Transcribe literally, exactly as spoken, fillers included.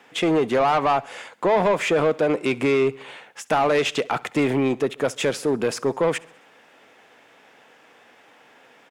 Čeně dělává, koho všeho ten Iggy, stále ještě aktivní, teďka s čerstvou deskou, koho všeho